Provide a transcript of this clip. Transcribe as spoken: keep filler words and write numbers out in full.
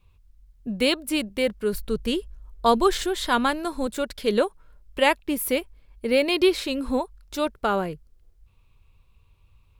দেবজিতদের প্রস্তুতি অবশ্য সামান্য হোঁচট খেল প্র্যাকটিসে রেনেডি সিংহ চোট পাওয়ায়